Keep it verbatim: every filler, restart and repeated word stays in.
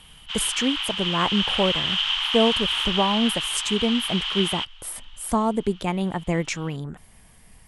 The streets of the Latin Quarter, filled with throngs of students and grisettes, saw the beginning of their dream.